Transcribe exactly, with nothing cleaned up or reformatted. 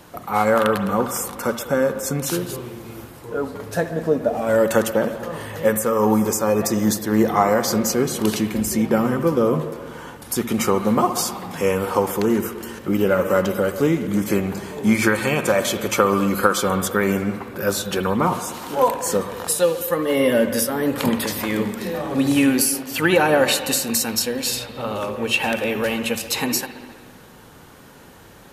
I R mouse touchpad sensor. Uh, technically the I R touchpad. And so we decided to use three I R sensors, which you can see down here below, to control the mouse. And hopefully, if we did our project correctly, you can use your hand to actually control your cursor on the screen as a general mouse. Well, so, so from a uh, design point of view, we use three I R distance sensors, uh, which have a range of ten centimeters.